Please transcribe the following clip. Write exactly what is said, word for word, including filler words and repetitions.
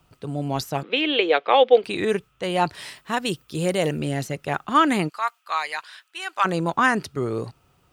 muun muassa villi- ja kaupunkiyrttejä, hävikkihedelmiä sekä hanhen kakkaa ja pienpanimo Ant Brew